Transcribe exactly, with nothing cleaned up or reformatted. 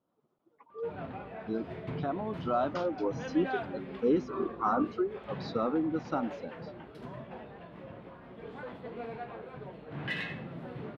The camel driver was seated at the base of a palm tree observing the sunset.